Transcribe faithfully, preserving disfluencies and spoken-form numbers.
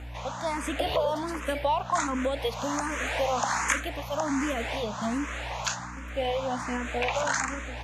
Ok, así que podemos escapar con los botes, pero hay que pasar un día aquí, ¿ok? Ok, o sea, pero